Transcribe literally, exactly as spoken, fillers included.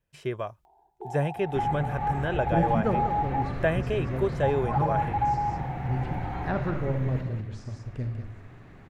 शेवा, जंहिं खे दुश्मन हथु न लॻायो आहे, तंहिं खे इको चयो वेंदो आहे।